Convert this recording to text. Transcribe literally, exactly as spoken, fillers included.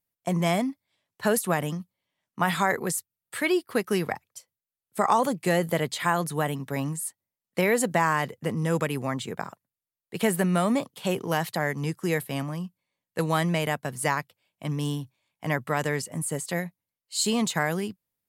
And then, post-wedding, my heart was pretty quickly wrecked. For all the good that a child's wedding brings, there is a bad that nobody warns you about. Because the moment Kate left our nuclear family, the one made up of Zach and me and our brothers and sister, she and Charlie